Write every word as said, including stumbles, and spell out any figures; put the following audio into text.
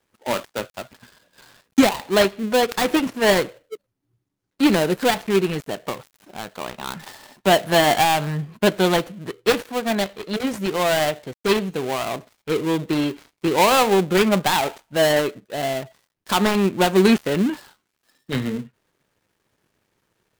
or yeah, like like I think that you know the correct reading is that both are going on, but the um but the like the, if we're gonna use the aura to save the world, it will be the aura will bring about the uh, coming revolution. Mm-hmm.